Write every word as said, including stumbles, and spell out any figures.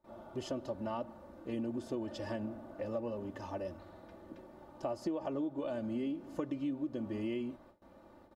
bishan tobnaad ee inagu soo wajahan ee labada wiil ka hadheen taasi waxa lagu go'aamiyay fadhigii ugu dambeeyay